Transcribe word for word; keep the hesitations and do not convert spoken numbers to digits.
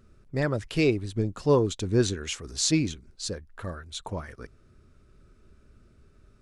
Mammoth Cave has been closed to visitors for the season, said Carnes quietly.